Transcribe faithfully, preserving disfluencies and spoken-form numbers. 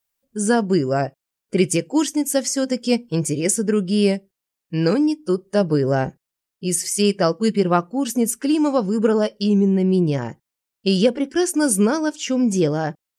Забыла. Третьекурсница все-таки, интересы другие. Но не тут-то было. Из всей толпы первокурсниц Климова выбрала именно меня. И я прекрасно знала, в чем дело.